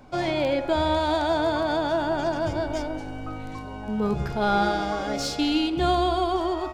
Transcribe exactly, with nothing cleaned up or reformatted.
もかしの